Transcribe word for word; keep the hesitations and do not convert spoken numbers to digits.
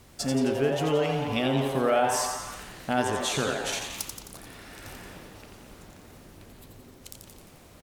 individually and for us as a church.